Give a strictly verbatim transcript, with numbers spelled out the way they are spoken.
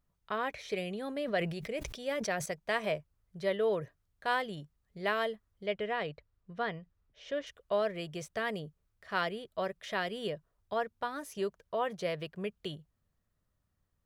आठ श्रेणियों में वर्गीकृत किया जा सकता है जलोढ़, काली, लाल लेटराइट, वन, शुष्क और रेगिस्तानी, खारी और क्षारीय और पाँस युक्त और जैविक मिट्टी।